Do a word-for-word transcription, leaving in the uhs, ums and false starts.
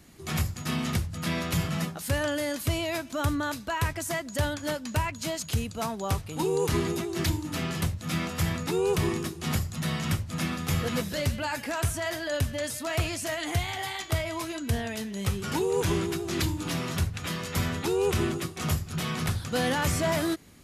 I felt a little fear upon my back. I said, don't look back, just keep on walking. Ooh, ooh. But the big black car said, look this way. He said, hey, that day, will you marry me? Ooh, ooh. But I said